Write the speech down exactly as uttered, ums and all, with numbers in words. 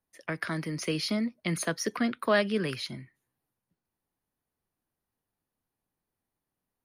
are condensation and subsequent coagulation.